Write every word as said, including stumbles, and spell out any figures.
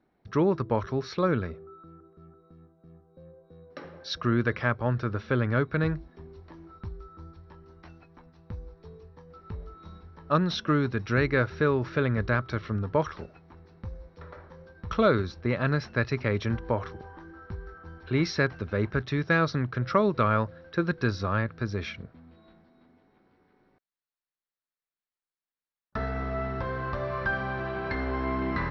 Draw the bottle slowly. Screw the cap onto the filling opening. Unscrew the Draeger fill filling adapter from the bottle. Close the anesthetic agent bottle. Please set the Vapor two thousand control dial to the desired position.